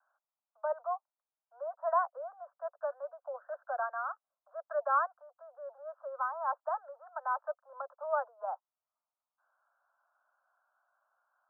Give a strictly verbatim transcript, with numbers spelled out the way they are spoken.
बल्गो में छड़ा एह् निश्चित करने दी कोशिश करा ना जे प्रदान कीती गेदियें सेवाएं आस्तै मिगी मुनासब कीमत थ्होआ दी ऐ।